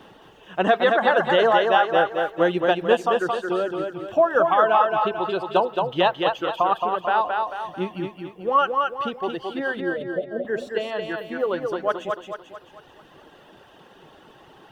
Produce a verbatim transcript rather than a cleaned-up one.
And have you ever had a day like that where, where you've been misunderstood? You pour your heart out and people just don't get what you're talking about. You, you, you want people to hear you and understand your feelings and what you...